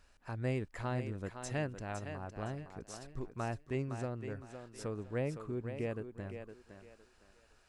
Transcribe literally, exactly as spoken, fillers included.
I made a kind of a tent out of my blankets to put my things under so the rain couldn't get at them.